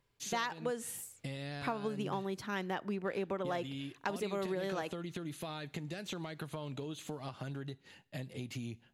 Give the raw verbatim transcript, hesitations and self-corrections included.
That was probably the only time that we were able to, yeah, like, I was able to really, like... thirty thirty-five condenser microphone goes for one hundred eighty